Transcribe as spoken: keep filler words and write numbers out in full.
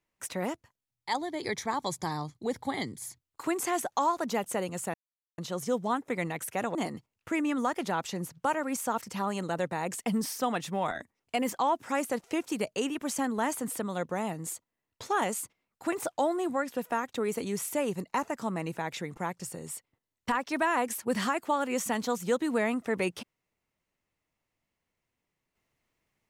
Trip? Elevate your travel style with Quince. Quince has all the jet-setting essentials you'll want for your next getaway. Premium luggage options, buttery soft Italian leather bags, and so much more. And is all priced at fifty to eighty percent less than similar brands. Plus, Quince only works with factories that use safe and ethical manufacturing practices. Pack your bags with high-quality essentials you'll be wearing for vacation.